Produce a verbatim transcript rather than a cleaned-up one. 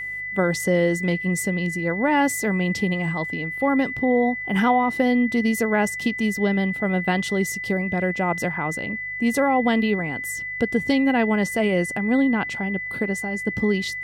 versus making some easy arrests or maintaining a healthy informant pool? And how often do these arrests keep these women from eventually securing better jobs or housing? These are all Wendy rants. But the thing that I want to say is I'm really not trying to criticize the police